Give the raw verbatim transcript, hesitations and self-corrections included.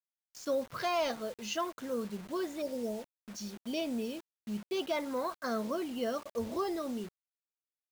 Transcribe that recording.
Son frère Jean-Claude Bozérian, dit l'aîné, fut également un relieur renommé.